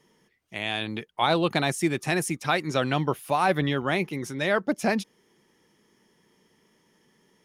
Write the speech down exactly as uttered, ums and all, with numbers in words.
And I look and I see the Tennessee Titans are number five in your rankings, and they are potentially